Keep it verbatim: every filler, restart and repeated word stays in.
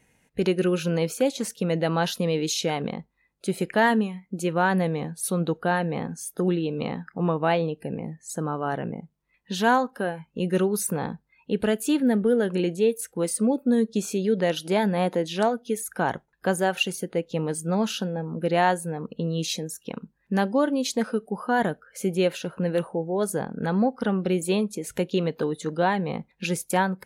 перегруженные всяческими домашними вещами, тюфяками, диванами, сундуками, стульями, умывальниками, самоварами. Жалко и грустно, и противно было глядеть сквозь мутную кисею дождя на этот жалкий скарб, казавшийся таким изношенным, грязным и нищенским. На горничных и кухарок, сидевших наверху воза, на мокром брезенте с какими-то утюгами, жестянками,